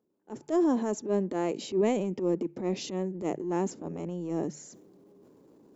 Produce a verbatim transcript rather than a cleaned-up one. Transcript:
After her husband died, she went into a depression that lasted for many years.